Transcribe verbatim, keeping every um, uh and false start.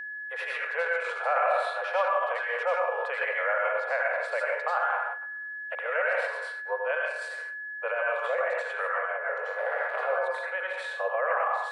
If she returns to the house, I shall not take any trouble taking her out of his hands a second time, and your Excellency will then see that I was right to terminate her, and I was convinced of her honesty.